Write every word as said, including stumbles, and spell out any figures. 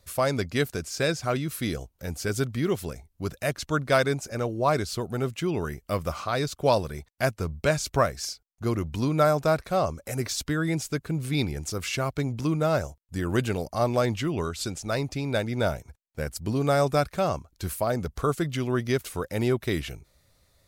Find the gift that says how you feel and says it beautifully with expert guidance and a wide assortment of jewelry of the highest quality at the best price. Go to Blue Nile dot com and experience the convenience of shopping Blue Nile, the original online jeweler since nineteen ninety-nine. That's Blue Nile dot com to find the perfect jewelry gift for any occasion.